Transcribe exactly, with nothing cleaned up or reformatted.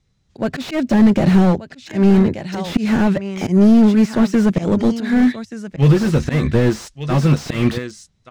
What could she have done to get help? I mean, did she have any resources available to her? Well, this is the thing. There's, I was in the same